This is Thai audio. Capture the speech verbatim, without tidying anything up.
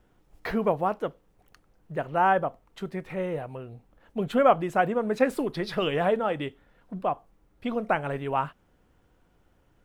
คือแบบว่าจะอยากได้แบบชุดเท่ๆอ่ะมึงมึงช่วยแบบดีไซน์ที่มันไม่ใช่สูทเฉยๆให้หน่อยดิแบบพี่คนแต่งอะไรดีวะ